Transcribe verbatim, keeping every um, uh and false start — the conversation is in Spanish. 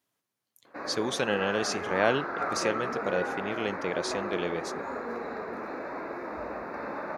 Se usa en análisis real, especialmente para definir la integración de Lebesgue.